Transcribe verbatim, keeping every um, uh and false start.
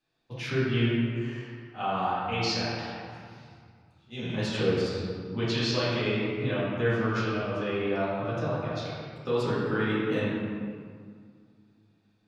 Tribute, uh, ASAP. Nice choice. which is like a, you know, their version of a, uh, of a Telecaster. Those are great, and